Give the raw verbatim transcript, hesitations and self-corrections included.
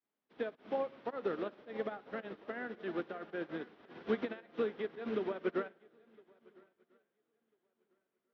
step further. Let's think about transparency with our business. We can actually give them the web address